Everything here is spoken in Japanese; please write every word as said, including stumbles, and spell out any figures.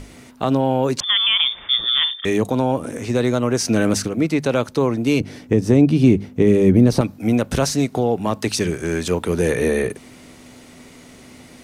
あの横の左側のレッスンになりますけど、見ていただく通りに前期比、えー、皆さんみんなプラスにこう回ってきている状況で、えー